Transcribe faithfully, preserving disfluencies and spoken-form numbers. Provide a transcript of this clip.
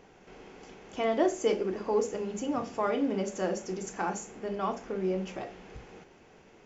Canada said it would host a meeting of foreign ministers to discuss the North Korean threat.